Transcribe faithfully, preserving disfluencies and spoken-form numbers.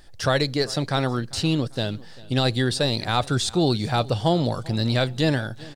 Try to get some kind of routine with them. You know, like you were saying, after school, you have the homework and then you have dinner.